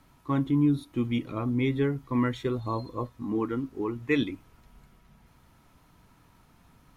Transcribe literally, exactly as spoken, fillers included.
continues to be a major commercial hub of modern Old Delhi.